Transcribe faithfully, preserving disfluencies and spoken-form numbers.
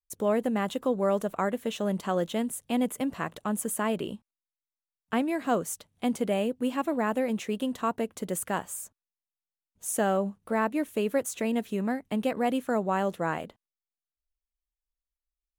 explore the magical world of artificial intelligence and its impact on society. I'm your host, and today we have a rather intriguing topic to discuss. So, grab your favorite strain of humor and get ready for a wild ride.